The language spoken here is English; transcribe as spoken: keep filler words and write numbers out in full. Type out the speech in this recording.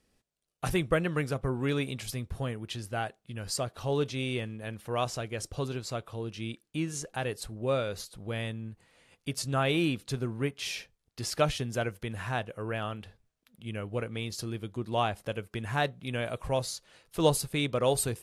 I think Brendan brings up a really interesting point, which is that, you know, psychology and, and for us, I guess, positive psychology is at its worst when it's naive to the rich discussions that have been had around, you know, what it means to live a good life, that have been had, you know, across philosophy, but also